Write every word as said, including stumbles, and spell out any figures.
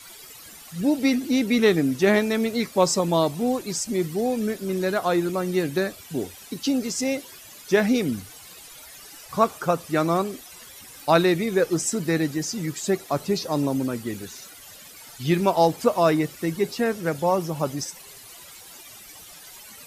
Bu bilgiyi bilelim. Cehennemin ilk basamağı bu, ismi bu, müminlere ayrılan yer de bu. İkincisi cehim. Kat kat yanan, alevi ve ısı derecesi yüksek ateş anlamına gelir. yirmi altı ayette geçer ve bazı hadis